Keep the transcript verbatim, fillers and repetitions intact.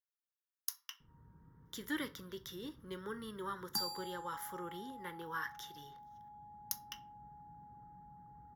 Kithure Kindiki ni munini wa mutongoria wa bururi na ni wakiri.